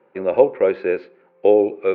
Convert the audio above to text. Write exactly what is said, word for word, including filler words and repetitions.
in the whole process all of